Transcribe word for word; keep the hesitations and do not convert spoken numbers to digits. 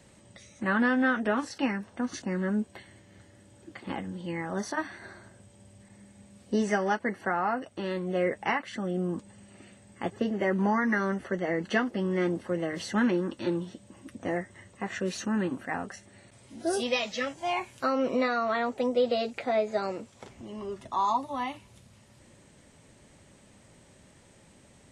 No, no, no, don't scare him. Don't scare him. I'm looking at him here, Alyssa. He's a leopard frog, and they're actually, I think they're more known for their jumping than for their swimming, and he, they're actually swimming frogs. See that jump there? Um, no, I don't think they did, because, um... he moved all the way.